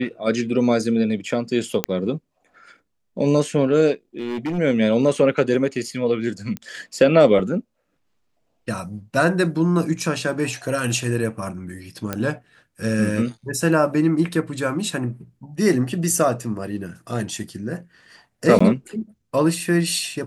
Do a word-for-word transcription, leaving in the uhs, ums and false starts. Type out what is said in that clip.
bir acil durum malzemelerini bir çantaya stoklardım. Ondan sonra e, bilmiyorum yani. Ondan sonra kaderime teslim olabilirdim. Sen ne yapardın? Ya ben de bununla üç aşağı beş yukarı aynı şeyleri yapardım büyük ihtimalle. Hı Ee, hı. Mesela benim ilk yapacağım iş hani diyelim ki bir saatim var yine aynı şekilde. En Tamam. yakın alışveriş